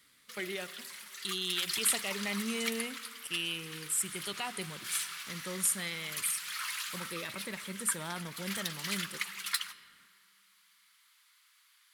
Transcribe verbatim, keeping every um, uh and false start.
y empieza a caer una nieve que si te toca te morís. Entonces, como que aparte la gente se va dando cuenta en el momento.